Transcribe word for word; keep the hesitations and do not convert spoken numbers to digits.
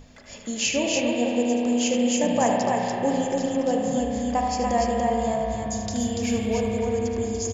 Еще у меня в гостях еще собаки, улитки, муравьи, так сюда летали, дикие животные вроде бы есть.